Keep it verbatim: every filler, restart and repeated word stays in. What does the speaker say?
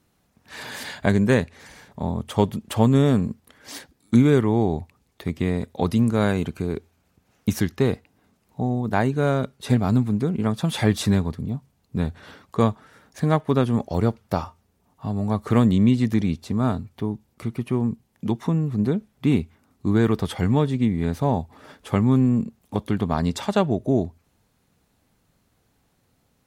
아, 근데, 어, 저, 저는 의외로 되게 어딘가에 이렇게 있을 때, 어, 나이가 제일 많은 분들이랑 참 잘 지내거든요. 네. 그러니까 생각보다 좀 어렵다. 아, 뭔가 그런 이미지들이 있지만 또 그렇게 좀 높은 분들이 의외로 더 젊어지기 위해서 젊은 것들도 많이 찾아보고